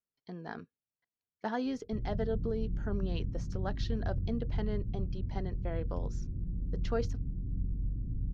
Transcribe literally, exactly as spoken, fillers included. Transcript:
in them. Values inevitably permeate the selection of independent and dependent variables. The choice of